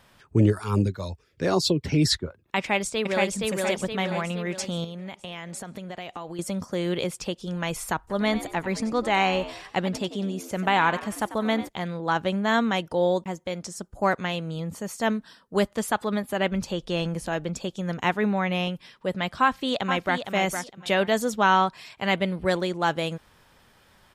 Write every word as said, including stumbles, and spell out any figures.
when you're on the go. They also taste good. I try to stay really to consistent stay really, with stay my really, morning routine, really and something that I always include is taking my supplements every single day. I've been taking these Symbiotica supplements and loving them. My goal has been to support my immune system with the supplements that I've been taking. So I've been taking them every morning with my coffee and my breakfast. And my bre- Joe does as well, and I've been really loving